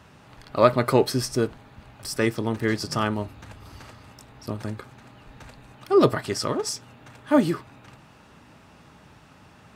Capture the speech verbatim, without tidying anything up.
I like my corpses to stay for long periods of time or something. Hello, Brachiosaurus. How are you?